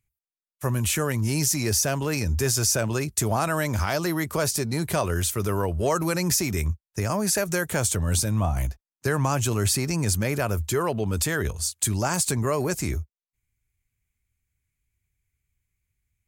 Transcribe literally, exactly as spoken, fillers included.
From ensuring easy assembly and disassembly to honoring highly requested new colors for their award-winning seating, they always have their customers in mind. Their modular seating is made out of durable materials to last and grow with you.